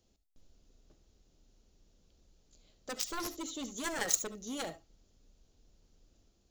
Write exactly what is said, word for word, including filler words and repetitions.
Так что же ты все сделаешься где